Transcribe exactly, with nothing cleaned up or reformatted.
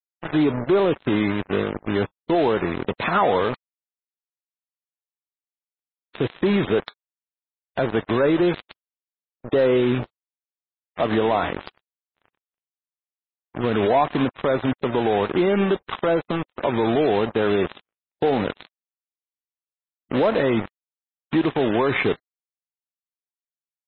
the ability, the, the authority, the power to seize it as the greatest day of your life. You're going to walk in the presence of the Lord. In the presence of the Lord, there is fullness. What a beautiful worship